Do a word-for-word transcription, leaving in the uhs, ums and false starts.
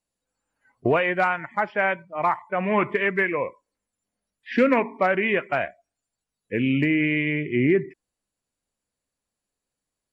وإذا انحشد راح تموت إبله. شنو الطريقة اللي يد